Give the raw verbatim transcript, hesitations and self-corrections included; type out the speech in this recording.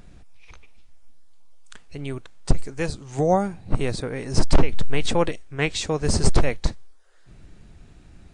then you would tick this raw here, so it is ticked. Make sure that, make sure this is ticked.